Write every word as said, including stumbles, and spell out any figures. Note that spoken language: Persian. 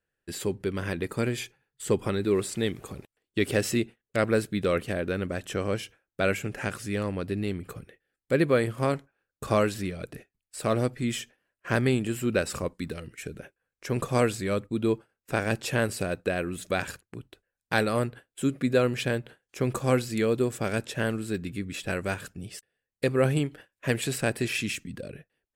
صبح به محل کارش صبحانه درست نمیکنه یا کسی قبل از بیدار کردن بچه‌هاش براشون تغذیه آماده نمیکنه. ولی با این حال کار زیاده. سالها پیش همه اینجا زود از خواب بیدار میشدن چون کار زیاد بود و فقط چند ساعت در روز وقت بود. الان زود بیدار میشن چون کار زیاد و فقط چند روز دیگه بیشتر وقت نیست. ابراهیم همیشه ساعت شیش بیداره.